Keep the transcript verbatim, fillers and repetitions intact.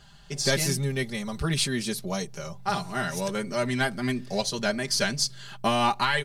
It's That's skin? his new nickname. I'm pretty sure he's just white, though. Oh, all right. Well, then, I mean, that, I mean, also that makes sense. Uh, I